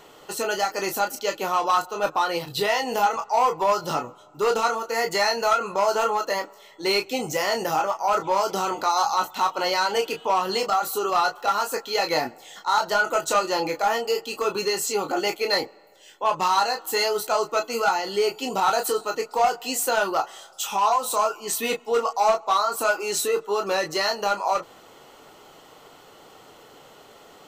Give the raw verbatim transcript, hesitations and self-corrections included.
ने जाकर रिसर्च किया कि हाँ वास्तव में पानी है। जैन धर्म और बौद्ध धर्म, दो धर्म होते हैं, जैन धर्म बौद्ध धर्म होते हैं, लेकिन जैन धर्म और बौद्ध धर्म का स्थापना यानी कि पहली बार शुरुआत कहाँ से किया गया है आप जानकर चौंक जाएंगे, कहेंगे कि कोई विदेशी होगा, लेकिन नहीं, वह भारत से उसका उत्पत्ति हुआ है। लेकिन भारत से उत्पत्ति किस समय हुआ? छह सौ ईस्वी पूर्व और पाँच सौ ईस्वी पूर्व में जैन धर्म और